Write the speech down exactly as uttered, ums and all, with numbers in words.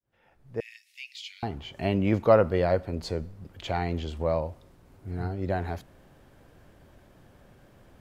the things change, and you've got to be open to change as well. You know, you don't have to